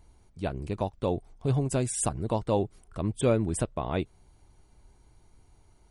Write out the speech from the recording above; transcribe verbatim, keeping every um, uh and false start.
人嘅角度去控制神嘅角度，咁將會失敗。